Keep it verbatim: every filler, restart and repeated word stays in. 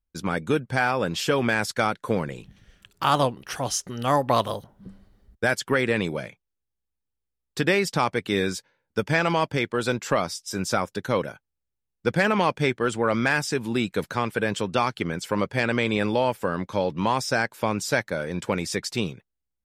is my good pal and show mascot, Corny. I don't trust nobody. That's great anyway. Today's topic is the Panama Papers and trusts in South Dakota. The Panama Papers were a massive leak of confidential documents from a Panamanian law firm called Mossack Fonseca in twenty sixteen.